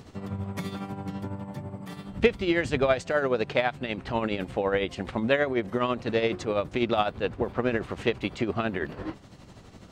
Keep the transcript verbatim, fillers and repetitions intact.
fifty years ago, I started with a calf named Tony in four H, and from there we've grown today to a feedlot that we're permitted for fifty-two hundred.